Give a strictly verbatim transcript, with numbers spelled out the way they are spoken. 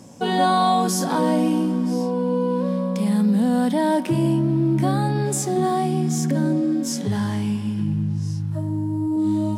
Blaues Eis, der Mörder ging ganz leis, ganz leis.